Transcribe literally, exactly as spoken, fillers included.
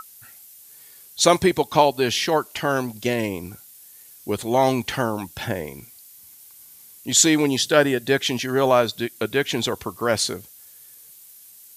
Some people call this short-term gain with long-term pain. You see, when you study addictions, you realize addictions are progressive.